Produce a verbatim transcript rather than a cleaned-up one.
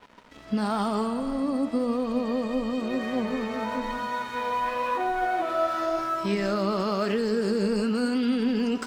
나오고 여름은